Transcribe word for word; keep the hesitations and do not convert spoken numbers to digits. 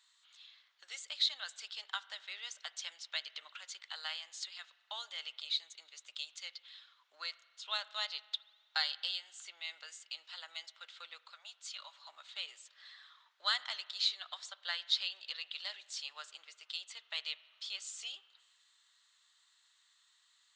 This action was taken after various attempts by the Democratic Alliance to have all the allegations investigated were thwarted by A N C members in Parliament's Portfolio Committee of Home Affairs. One allegation of supply chain irregularity was investigated by the P S C